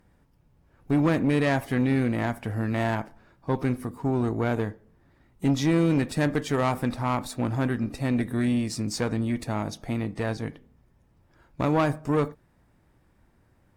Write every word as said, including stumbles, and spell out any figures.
We went mid-afternoon after her nap, hoping for cooler weather. In June, the temperature often tops one hundred ten degrees in southern Utah's Painted Desert. My wife, Brooke,